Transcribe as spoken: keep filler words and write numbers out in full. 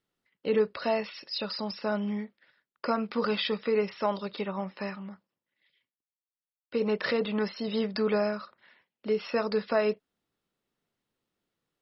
et le presse sur son sein nu, comme pour réchauffer les cendres qu'il renferme. Pénétrées d'une aussi vive douleur, les sœurs de Phaéton